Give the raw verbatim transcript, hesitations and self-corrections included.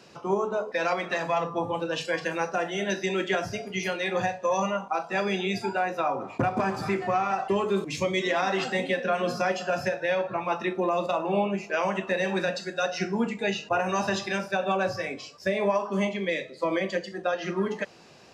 toda, terá o intervalo por conta das festas natalinas e no dia cinco de janeiro retorna até o início das aulas. Para participar, todos os familiares têm que entrar no site da CEDEL para matricular os alunos, é onde teremos atividades lúdicas para as nossas crianças e adolescentes, sem o alto rendimento, somente atividades lúdicas.